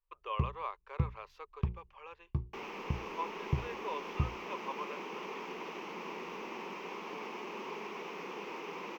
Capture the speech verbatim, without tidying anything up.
ଦଳର ଆକାର ହ୍ରାସ କରିବା ଫଳରେ ଅଫିସରେ ଏକ ଅସୁରକ୍ଷିତ ଭାବନା ସୃଷ୍ଟି